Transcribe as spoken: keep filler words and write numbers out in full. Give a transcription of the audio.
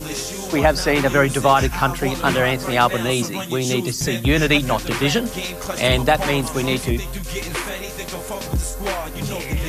We have seen a very divided country under Anthony Albanese. We need to see unity, not division, and that means we need to